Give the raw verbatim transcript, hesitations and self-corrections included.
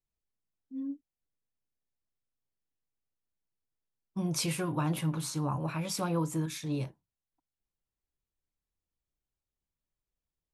嗯。嗯，其实完全不希望，我还是希望有我自己的事业。